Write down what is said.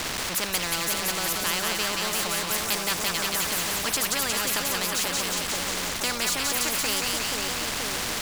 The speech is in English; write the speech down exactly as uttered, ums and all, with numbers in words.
and minerals in the most bioavailable form and nothing else, which is really what supplements should do. Their mission was to create